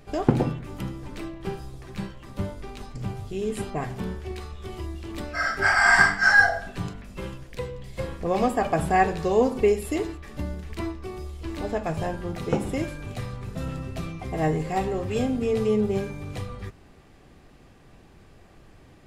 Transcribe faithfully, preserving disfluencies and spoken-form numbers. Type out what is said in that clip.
Aquí está. Lo vamos a pasar dos veces. Vamos a pasar dos veces para dejarlo bien, bien, bien, bien.